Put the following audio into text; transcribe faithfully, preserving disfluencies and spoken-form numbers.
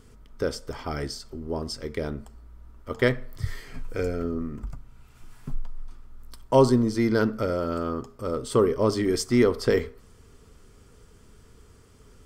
test the highs once again. Okay. Um, Aussie New Zealand, uh, uh, sorry, Aussie U S D, I would say